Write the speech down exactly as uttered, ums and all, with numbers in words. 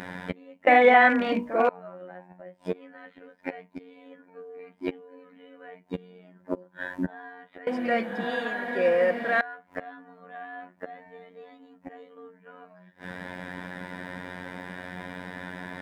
Дикая Микола, спаси нашу скотинку, всякую животинку, нашей скотинке, травка, муравка, зелененькой лужок.